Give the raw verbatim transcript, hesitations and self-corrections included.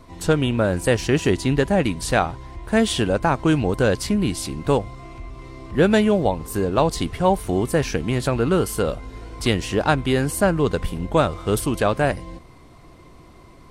村民们在水水晶的带领下，开始了大规模的清理行动。人们用网子捞起漂浮在水面上的垃圾，捡拾岸边散落的瓶罐和塑胶袋。